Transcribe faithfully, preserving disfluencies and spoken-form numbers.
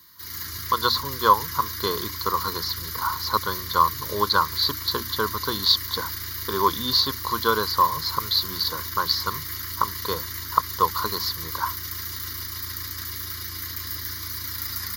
먼저 성경 함께 읽도록 하겠습니다. 사도행전 오 장 십칠 절부터 이십 절 그리고 이십구 절에서 삼십이 절 말씀 함께 합독하겠습니다.